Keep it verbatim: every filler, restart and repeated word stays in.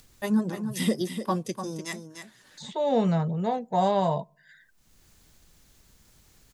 あれなんだろうね、一般的にね。そうなの。なんか、